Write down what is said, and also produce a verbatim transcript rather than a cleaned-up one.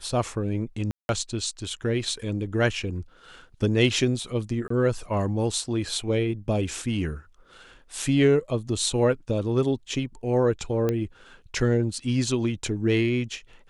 suffering, injustice, disgrace, and aggression, the nations of the earth are mostly swayed by fear. Fear of the sort that a little cheap oratory turns easily to rage